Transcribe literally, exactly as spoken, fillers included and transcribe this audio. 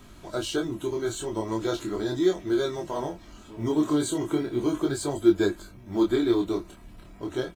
Hachem, nous te remercions dans le langage qui ne veut rien dire, mais réellement parlant, nous reconnaissons une reconnaissance de dette, modèle et odot. Ok?